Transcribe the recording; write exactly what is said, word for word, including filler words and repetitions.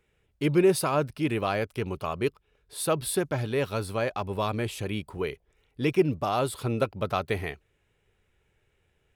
ابن سعد کی روایت کے مطابق سب سے پہلے غزوۂ ابواء میں شریک ہوئے لیکن بعض خندق بتاتے ہیں۔